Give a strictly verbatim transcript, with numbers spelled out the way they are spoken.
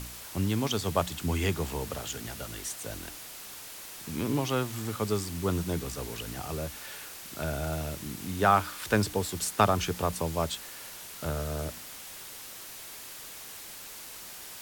On nie może zobaczyć mojego wyobrażenia danej sceny. Może wychodzę z błędnego założenia, ale e, ja w ten sposób staram się pracować. E,